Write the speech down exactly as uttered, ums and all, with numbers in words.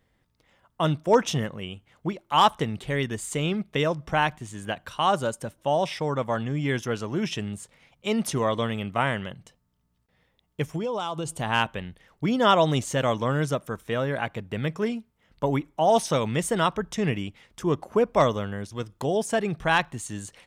Unfortunately, we often carry the same failed practices that cause us to fall short of our New Year's resolutions into our learning environment. If we allow this to happen, we not only set our learners up for failure academically, but we also miss an opportunity to equip our learners with goal-setting practices